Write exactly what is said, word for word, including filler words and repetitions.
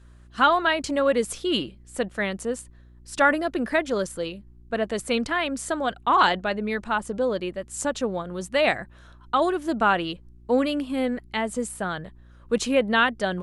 "How am I to know it is he?" said Francis, starting up incredulously, but at the same time somewhat awed by the mere possibility that such a one was there, out of the body, owning him as his son, which he had not done